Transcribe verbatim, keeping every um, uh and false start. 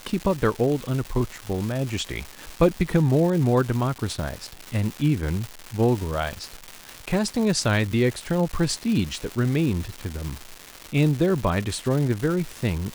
keep up their old unapproachable majesty, but become more and more democratized and even vulgarized, casting aside the external prestige that remained to them, and thereby destroying the very thing